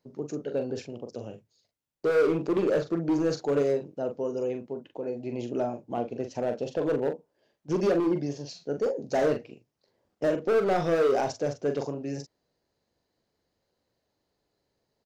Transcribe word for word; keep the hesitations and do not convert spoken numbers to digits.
প্রচুর টাকা ইনভেস্টমেন্ট করতে হয়। তো ইম্পোর্ট এক্সপোর্ট বিজনেস করে তারপর ধরো ইম্পোর্ট করে জিনিসগুলা মার্কেটে ছাড়ার চেষ্টা করব যদি আমি এই বিজনেসটাতে যাই আর কি। এরপর না হয় আস্তে আস্তে যখন বিজনেস